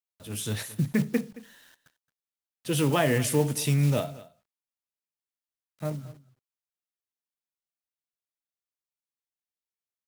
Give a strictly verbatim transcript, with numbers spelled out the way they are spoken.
就是就是外人说不清的。他